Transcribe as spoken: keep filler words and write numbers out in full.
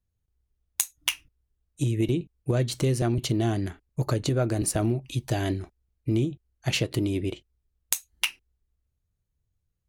ibiri wagiteezamu kinaana okagibaganisamu itaano ni ashatu n'ibiri.